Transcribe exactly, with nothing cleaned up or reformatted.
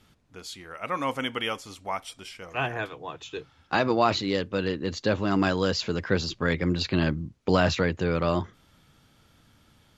this year. I don't know if anybody else has watched the show. I haven't watched it. I haven't watched it yet, but it, it's definitely on my list for the Christmas break. I'm just going to blast right through it all.